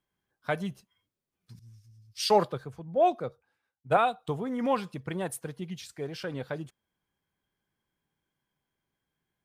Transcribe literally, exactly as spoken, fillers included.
ходить в шортах и футболках, да, то вы не можете принять стратегическое решение ходить